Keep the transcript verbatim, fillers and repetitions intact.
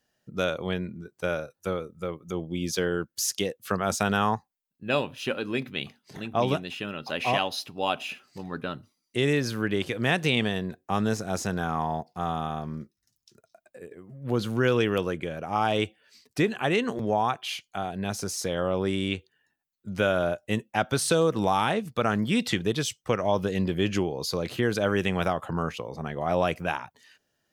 The when the the the the Weezer skit from S N L. No, show, link me, link I'll, me in the show notes. I I'll, shall watch when we're done. It is ridiculous. Matt Damon on this S N L um, was really really good. I didn't I didn't watch uh, necessarily the an episode live, but on YouTube they just put all the individuals. So like here's everything without commercials, and I go I like that.